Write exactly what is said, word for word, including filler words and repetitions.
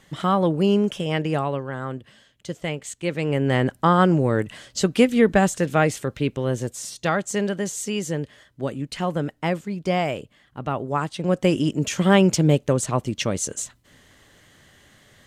Halloween candy all around to Thanksgiving and then onward. So give your best advice for people as it starts into this season, what you tell them every day about watching what they eat and trying to make those healthy choices.